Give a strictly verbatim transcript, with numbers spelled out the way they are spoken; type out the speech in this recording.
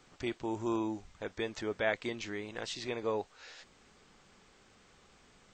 people who have been through a back injury. Now she's going to go